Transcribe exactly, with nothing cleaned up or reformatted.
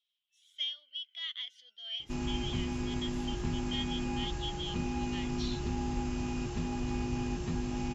Se ubica al sudoeste de la zona sísmica del Valle del Urubach.